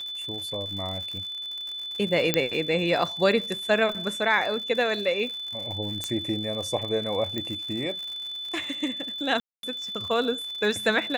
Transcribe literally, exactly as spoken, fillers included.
شو صار معاكِ؟ إيه ده، إيه ده، إيه ده، هي أخباري بتتسرب بسرعة أوي كده والّا إيه؟ آه، هو نسيتِ إني أنا صاحبي أنا وأهلِك كتير؟ لأ ما نسيتش خالص، أنت مش سامح لي